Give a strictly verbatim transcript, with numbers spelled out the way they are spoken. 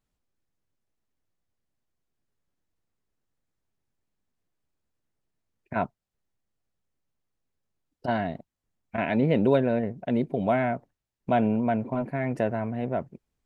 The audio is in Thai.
ครับใช่อ่าอันนี้เห็นด้วยเลยอันนี้ผมว่ามันมันค่อนข้างจะทำให้แบบ